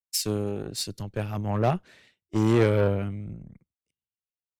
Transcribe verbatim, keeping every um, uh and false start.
ce ce tempérament-là et hem